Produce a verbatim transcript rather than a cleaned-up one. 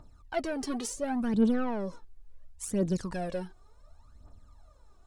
I don't understand that at all, said little Gerda.